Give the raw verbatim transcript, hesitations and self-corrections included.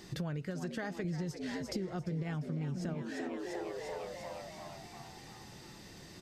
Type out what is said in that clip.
twenty because the traffic is just too up and down for me. So